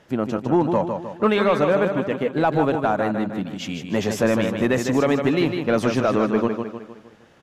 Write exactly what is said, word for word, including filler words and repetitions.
fino a un certo punto. L'unica cosa vera per tutti è che la povertà rende infelici, necessariamente, ed è sicuramente lì che la società dovrebbe